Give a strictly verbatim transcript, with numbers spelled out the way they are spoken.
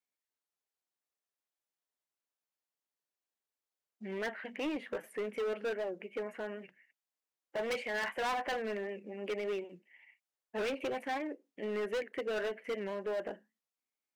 ما تخافيش، بس انتي برضه لو جيتي مثلا، طب ماشي انا هحسبها مثلا من من جانبين. لو انتي مثلا نزلتي جربتي الموضوع ده